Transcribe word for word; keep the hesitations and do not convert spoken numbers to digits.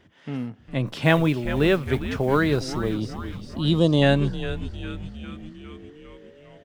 Hmm. And can we live victoriously even in